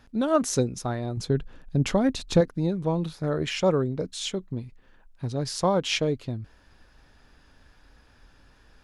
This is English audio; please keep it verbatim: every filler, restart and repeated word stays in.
"Nonsense," I answered, and tried to check the involuntary shuddering that shook me, as I saw it shake him.